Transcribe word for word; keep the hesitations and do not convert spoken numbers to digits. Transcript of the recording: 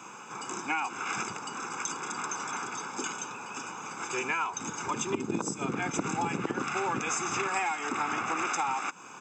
Now, okay, now, what you need this uh, extra line here for, this is your halyard coming from the top.